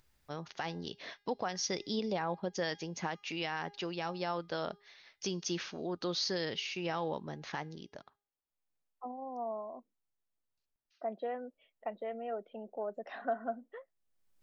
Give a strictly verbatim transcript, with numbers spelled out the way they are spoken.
呃翻译，不管是医疗或者警察局啊，九幺幺的紧急服务都是需要我们翻译的。哦，感觉感觉没有听过这个。